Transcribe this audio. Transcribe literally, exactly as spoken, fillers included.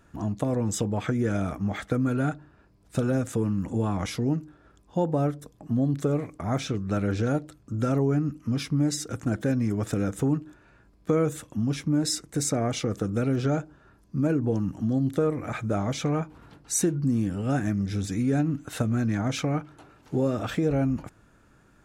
أمطار صباحية محتملة ثلاث وعشرون، هوبارت ممطر عشر درجات، داروين مشمس اثنتان وثلاثون، بيرث مشمس تسعة عشرة درجة، ملبون ممطر أحد عشر، سيدني غائم جزئيا ثمان عشر، وأخيرا